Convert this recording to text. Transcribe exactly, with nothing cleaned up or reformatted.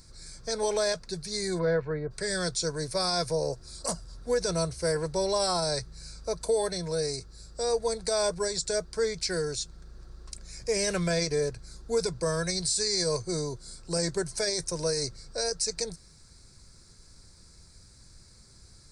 and will apt to view every appearance of revival with an unfavorable eye. Accordingly, uh, when God raised up preachers, animated with a burning zeal, who labored faithfully uh, to confess